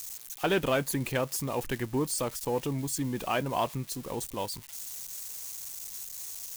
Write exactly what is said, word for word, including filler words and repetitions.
Alle dreizehn Kerzen auf der Geburtstagstorte muss sie mit einem Atemzug ausblasen.